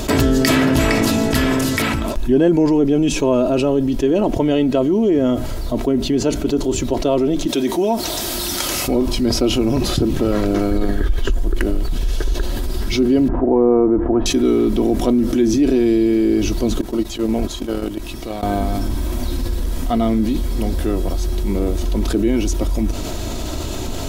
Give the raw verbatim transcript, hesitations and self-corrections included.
Lionel, bonjour et bienvenue sur Agen Rugby T V, en première interview et un, un premier petit message peut-être aux supporters agenais qui te découvrent. Ouais, un petit message long, tout simple. Euh, je crois que je viens pour, euh, pour essayer de, de reprendre du plaisir et je pense que collectivement aussi l'équipe en a envie. Donc euh, voilà, ça tombe, ça tombe très bien. J'espère qu'on